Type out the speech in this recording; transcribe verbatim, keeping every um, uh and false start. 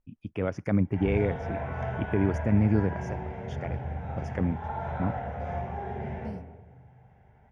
y, y que básicamente llegas y, y te digo, está en medio de la selva, Xcaret, básicamente, ¿no?